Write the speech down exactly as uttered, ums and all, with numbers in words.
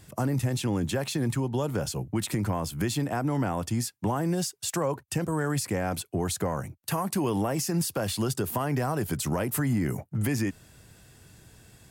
unintentional injection into a blood vessel, which can cause vision abnormalities, blindness, stroke, temporary scabs, or scarring. Talk to a licensed specialist to find out if it's right for you. Visit